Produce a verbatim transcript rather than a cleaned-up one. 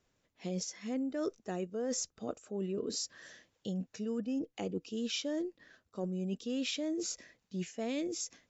has handled diverse portfolios, including education, communications, defence,